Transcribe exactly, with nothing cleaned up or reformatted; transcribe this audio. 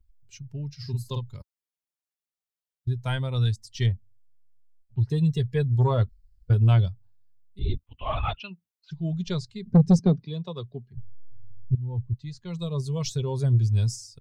ще получиш отстъпка. Преди таймера да изтече. Последните пет броя веднага. И по този начин психологически притискат клиента да купи. Но ако ти искаш да развиваш сериозен бизнес,